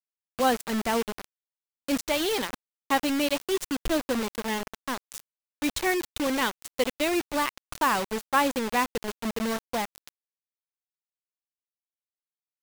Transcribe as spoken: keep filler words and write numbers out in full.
was undoubtedly, and Diana, having made a hasty pilgrimage around the house, returned to announce that a very black cloud was rising rapidly from the northwest.